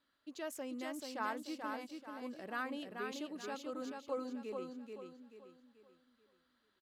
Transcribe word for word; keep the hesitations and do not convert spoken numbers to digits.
तिच्या सैन्यान शार जिखलें, पूण राणी वेशभूषा करून पळून गेली.